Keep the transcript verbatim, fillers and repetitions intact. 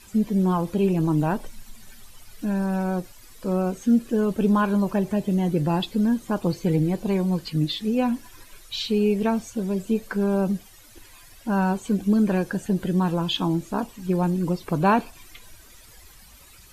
sunt în al treilea mandat. Sunt primar în localitatea mea de Baștină, satul Selimet, raionul Cimișlia, și vreau să vă zic că sunt mândră că sunt primar la așa un sat de oameni gospodari.